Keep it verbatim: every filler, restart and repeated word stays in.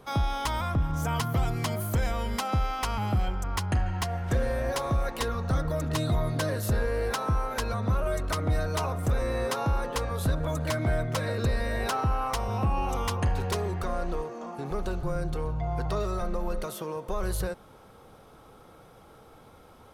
ça va nous faire mal. Ea, quiero estar contigo donde sea, en la mala y también la fea. Yo no sé por qué me pelea. Te estoy buscando y no te encuentro. Estoy dando vueltas solo por ese